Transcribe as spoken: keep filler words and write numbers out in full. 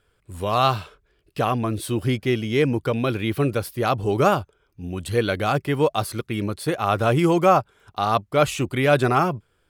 واہ! کیا منسوخی کے لیے مکمل ری فنڈ دستیاب ہوگا؟ مجھے لگا کہ وہ اصل قیمت سے آدھا ہی ہوگا۔ آپ کا شکریہ جناب۔